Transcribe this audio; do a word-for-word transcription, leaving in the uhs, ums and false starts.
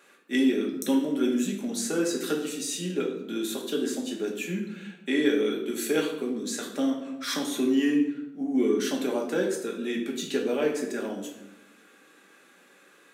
Et dans le monde de la musique, on le sait, c'est très difficile de sortir des sentiers battus et de faire comme certains chansonniers ou chanteurs à texte, les petits cabarets, et cetera.